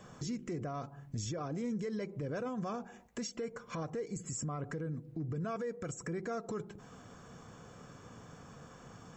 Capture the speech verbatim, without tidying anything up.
Jî têda ji aliyên gelek deveran ve tiştek hate îstîsmar kirin û bi navê Pirsgirêka Kurd